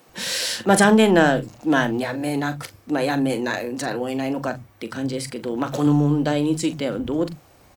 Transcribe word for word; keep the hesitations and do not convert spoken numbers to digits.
まあ残念な、まあやめなく、まあやめなざるを得ないのかって感じですけど、まあこの問題についてはどう